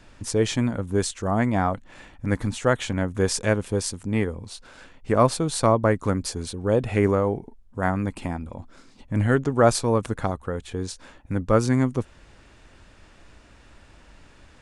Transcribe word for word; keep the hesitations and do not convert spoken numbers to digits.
of this drawing out and the construction of this edifice of needles. He also saw by glimpses a red halo round the candle, and heard the rustle of the cockroaches and the buzzing of the